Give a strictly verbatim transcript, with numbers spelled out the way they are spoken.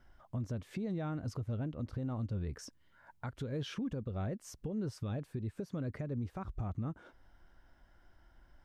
und seit vielen Jahren als Referent und Trainer unterwegs. Aktuell schult er bereits bundesweit für die FISMAN Academy Fachpartner